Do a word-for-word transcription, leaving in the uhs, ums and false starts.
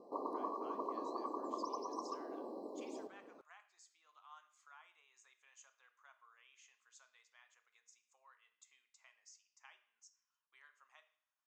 Podcast Network, Steven Zerna. Chiefs are back on the practice field on Friday as they finish up their preparation for Sunday's matchup against the four and two Tennessee Titans. We heard from head